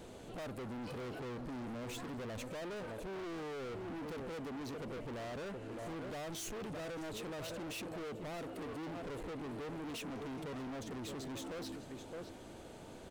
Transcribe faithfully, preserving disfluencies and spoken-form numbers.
parte dintre copiii noștri de la școală cu interpret de muzică populară, cu dansuri, dar în același timp și cu o parte din profetul Domnului și Mântuitorului nostru Iisus Hristos.